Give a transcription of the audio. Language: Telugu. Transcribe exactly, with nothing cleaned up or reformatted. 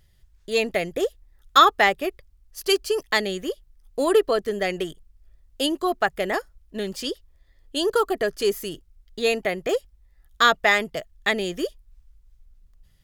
ఏంటంటే ఆ ప్యాకెట్ స్టిచ్చింగ్ అనేది ఊడిపోతుందండి. ఇంకో పక్కన నుంచి ఇంకొకటొచ్చేసి ఏంటంటే ఆ ప్యాంట్ అనేది